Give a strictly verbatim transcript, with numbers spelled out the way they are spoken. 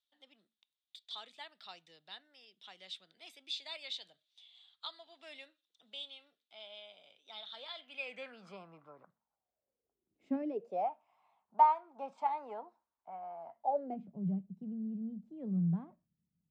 ne bileyim tarihler mi kaydı, ben mi paylaşmadım, neyse bir şeyler yaşadım. Ama bu bölüm benim e, yani hayal bile edemeyeceğim bir bölüm. Şöyle ki ben geçen yıl e, on beş Ocak iki bin yirmi iki yılında